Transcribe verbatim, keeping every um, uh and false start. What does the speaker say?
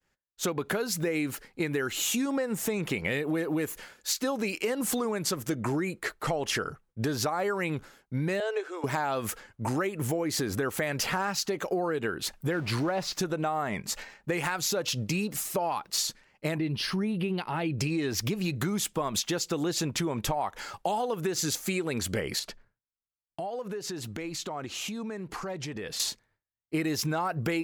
So because they've, in their human thinking, with, with still the influence of the Greek culture, desiring men who have great voices, they're fantastic orators, they're dressed to the nines, they have such deep thoughts and intriguing ideas, give you goosebumps just to listen to them talk. All of this is feelings-based. All of this is based on human prejudice. It is not based